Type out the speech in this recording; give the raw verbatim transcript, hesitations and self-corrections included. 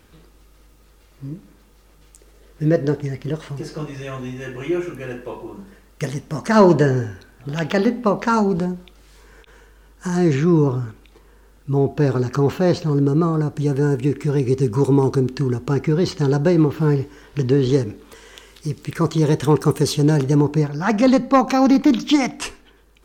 Hmm. Mais maintenant, il y en a qui leur font. Qu'est-ce qu'on disait? On disait brioche ou galette pas chaude? Galette pas chaude. La galette pas chaude. Un jour, mon père la confesse dans le moment, là, puis il y avait un vieux curé qui était gourmand comme tout, là. Pas un curé, c'était un abbé, mais enfin, le deuxième. Et puis quand il est rentré en confessionnal, il dit à mon père, la galette pas chaude était le jet.